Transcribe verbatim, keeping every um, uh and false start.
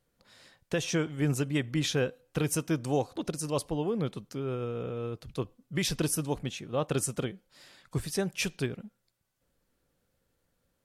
Те, що він заб'є більше тридцять два, ну тридцять два з половиною, тут, е, тобто більше тридцять два м'ячів, да, тридцять три. Коефіцієнт чотири.